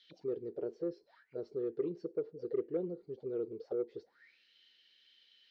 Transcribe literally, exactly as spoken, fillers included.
мирный процесс на основе принципов, закрепленных в международном сообществе.